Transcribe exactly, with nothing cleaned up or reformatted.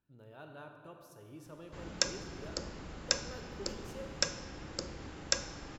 नया लैपटॉप सही समय पर भेज दिया तब मैं खुशी से